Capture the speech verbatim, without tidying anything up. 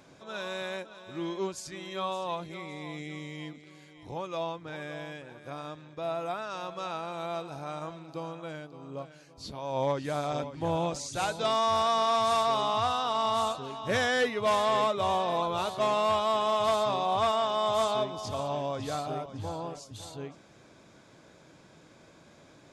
رو سیاهیم غلام غمبرم الحمدلله شاید ما صدا ای والا مقام شاید ما